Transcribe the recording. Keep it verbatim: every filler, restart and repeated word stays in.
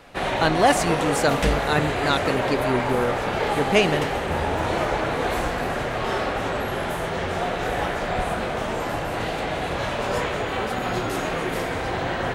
Unless you do something, I'm not going to give you your, your payment.